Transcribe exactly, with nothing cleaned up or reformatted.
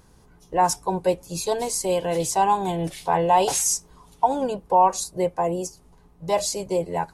Las competiciones se realizaron en el Palais Omnisports de París-Bercy de la capital francesa.